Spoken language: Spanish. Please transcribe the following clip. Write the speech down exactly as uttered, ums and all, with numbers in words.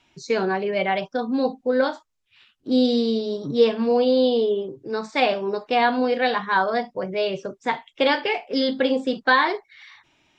a liberar estos músculos y, y es muy, no sé, uno queda muy relajado después de eso. O sea, creo que el principal